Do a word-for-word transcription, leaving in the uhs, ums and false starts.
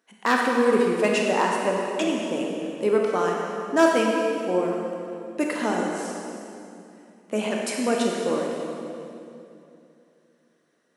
Afterward, if you venture to ask them anything, they reply, nothing, or because. They have too much authority.